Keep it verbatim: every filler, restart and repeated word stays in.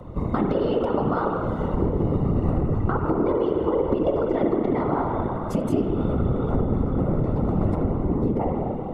అంటే ఏంటమ్మా? ఆ పున్నమి మన పిల్ల కూతురు అనుకుంటున్నావా? చిచ్చి